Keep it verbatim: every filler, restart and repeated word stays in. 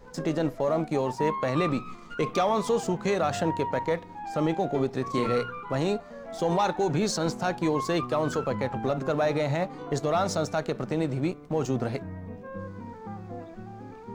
Citizen forum की ओर से पहले भी इक्यावन सौ सूखे राशन के पैकेट श्रमिकों को वितरित किए गए। वहीं सोमवार को भी संस्था की ओर से इक्यावन सौ पैकेट उपलब्ध करवाए गए हैं। इस दौरान संस्था के प्रतिनिधि भी मौजूद रहे।